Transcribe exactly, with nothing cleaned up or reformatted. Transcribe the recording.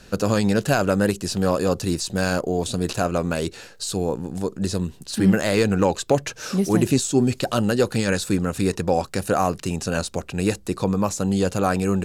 Att jag har ingen att tävla med riktigt som jag, jag trivs med och som vill tävla med mig, så liksom, swimrun mm. är ju en lagsport. Och det finns så mycket annat jag kan göra i swimrun för att ge tillbaka för allting som den här sporten är jätte. Det kommer massa nya talanger